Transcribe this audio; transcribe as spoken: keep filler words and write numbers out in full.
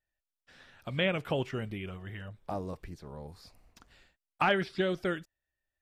A man of culture indeed over here. I love pizza rolls. Irish Joe thirteen.